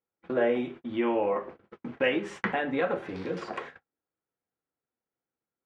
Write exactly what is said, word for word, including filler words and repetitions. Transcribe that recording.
play your bass, and the other fingers